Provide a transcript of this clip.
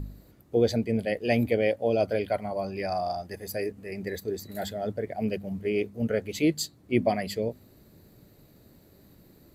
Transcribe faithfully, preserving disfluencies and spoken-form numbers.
pogués entendre l'any que ve o l'altre el Carnaval ja de festa d'interès turístic nacional perquè hem de complir uns requisits i per això